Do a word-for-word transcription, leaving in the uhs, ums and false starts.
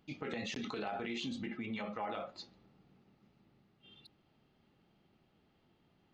potential collaborations between your products.